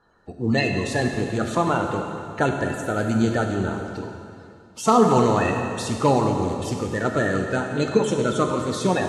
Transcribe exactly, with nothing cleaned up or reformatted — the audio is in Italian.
Un ego sempre più affamato calpesta la dignità di un altro. Salvo Noè, psicologo e psicoterapeuta, nel corso della sua professione